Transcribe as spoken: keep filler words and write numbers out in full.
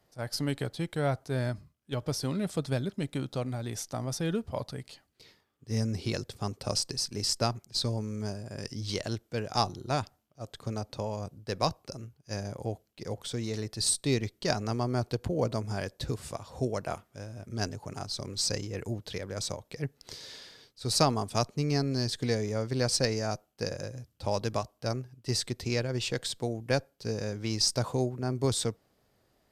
Tack så mycket. Jag tycker att eh, jag personligen fått väldigt mycket ut av den här listan. Vad säger du, Patrik? Det är en helt fantastisk lista som eh, hjälper alla att kunna ta debatten eh, och också ge lite styrka när man möter på de här tuffa, hårda eh, människorna som säger otrevliga saker. Så sammanfattningen skulle jag vilja säga att eh, ta debatten, diskutera vid köksbordet, eh, vid stationen, bussar